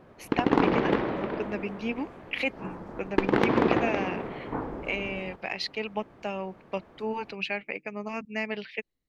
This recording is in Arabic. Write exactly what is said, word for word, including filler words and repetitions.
ستامب كده كنا بنجيبه، ختم كنا بنجيبه كده، آه، بأشكال بطة وبطوط ومش عارفة ايه، كنا نقعد نعمل الختم